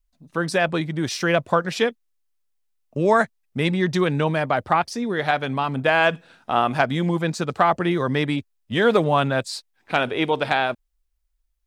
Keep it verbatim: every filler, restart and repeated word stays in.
For example, you could do a straight up partnership, or maybe you're doing nomad by proxy where you're having mom and dad um, have you move into the property, or maybe you're the one that's kind of able to have